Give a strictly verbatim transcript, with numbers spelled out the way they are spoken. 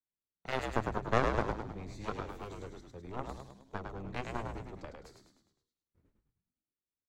És secretari de la Comissió d'Afers Exteriors del Congrés dels Diputats.